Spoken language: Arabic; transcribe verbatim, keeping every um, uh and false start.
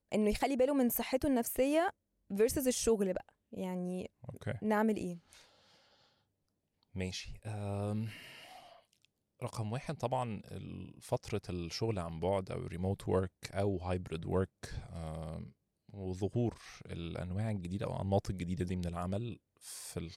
انه يخلي باله من صحته النفسيه versus الشغل بقى يعني. أوكي. نعمل ايه؟ ماشي. أم... رقم واحد طبعا فترة الشغل عن بعد او ريموت ورك او هايبريد ورك وظهور الانواع الجديدة او الانماط الجديدة دي من العمل في